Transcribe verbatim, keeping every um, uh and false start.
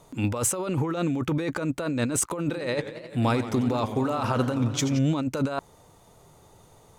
ಬಸವನ್ ಹುಳನ್ ಮುಟ್ಬೇಕಂತ ನೆನೆಸ್ಕೊಂಡ್ರೆ ಮೈ ತುಂಬಾ ಹುಳ ಹರ್ದಂಗ್ ಜುಮ್ ಅಂತದ.